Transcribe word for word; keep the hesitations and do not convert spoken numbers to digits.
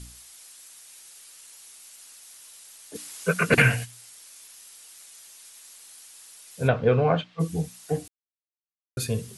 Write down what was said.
Não, eu não acho que foi por, por- assim.